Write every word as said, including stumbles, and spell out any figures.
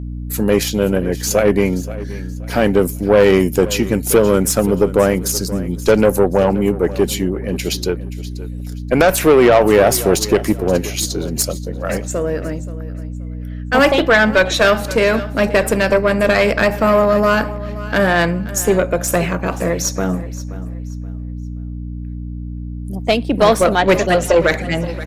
information in an exciting kind of way that you can fill in some of the blanks and doesn't overwhelm you but gets you interested. And that's really all we ask for, is to get people interested in something, right? Absolutely. I like the Brown Bookshelf too. Like, that's another one that I, I follow a lot. Um, see what books they have out there as well. Well, thank you both like, so much. Which ones they recommend?